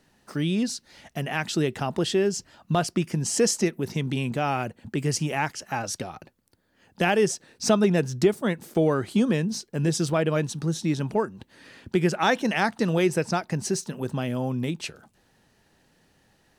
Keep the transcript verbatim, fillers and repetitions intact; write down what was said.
agrees and actually accomplishes must be consistent with him being God because he acts as God. That is something that's different for humans, and this is why divine simplicity is important, because I can act in ways that's not consistent with my own nature.